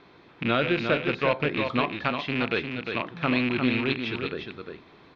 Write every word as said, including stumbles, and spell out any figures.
Notice that the dropper is not touching the beak, it's not coming within reach of the beak.